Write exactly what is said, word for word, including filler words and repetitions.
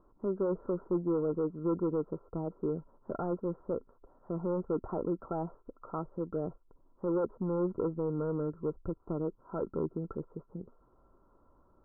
Her graceful figure was as rigid as a statue. Her eyes were fixed. Her hands were tightly clasped across her breast. Her lips moved as they murmured with pathetic, heartbreaking persistence.